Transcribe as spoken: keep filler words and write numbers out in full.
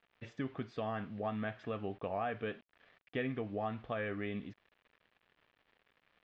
they still could sign one max level guy, but getting the one player in is